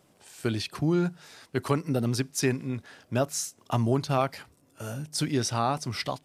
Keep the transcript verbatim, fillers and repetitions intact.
Völlig cool. Wir konnten dann am siebzehnten März am Montag äh, zu I S H zum Start